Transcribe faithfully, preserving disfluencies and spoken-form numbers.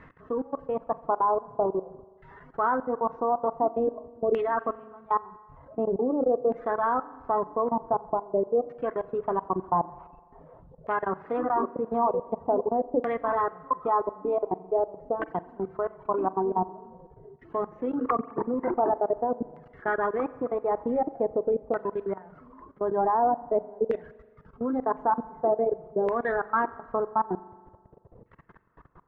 Supo que estas palabras oyó. ¿Cuál de vosotros, amigos, morirá por mi mañana? Ninguno de vuestros dados causó un San Juan de Dios que recita la campana. Para usted, gran Señor, esta muerte preparada, ya lo vieron, ya lo sacan, y fue por la mañana. Con cinco minutos para cargar, cada vez que veía Jesucristo arrodillado, lo lloraba de María, una era Santa Isabel, de ahora era Marta, su hermana.